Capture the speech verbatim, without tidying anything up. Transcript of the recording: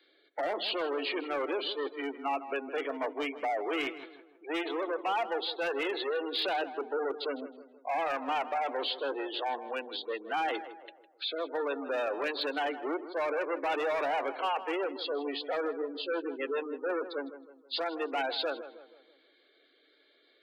Also, as you notice, if you've not been picking them up week by week, these little Bible studies inside the bulletin are my Bible studies on Wednesday night. Several in the Wednesday night group thought everybody ought to have a copy, and so we started inserting it in the bulletin Sunday by Sunday.